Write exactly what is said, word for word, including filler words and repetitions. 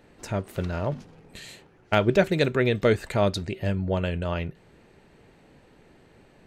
tab for now. Uh, we're definitely going to bring in both cards of the M one oh nine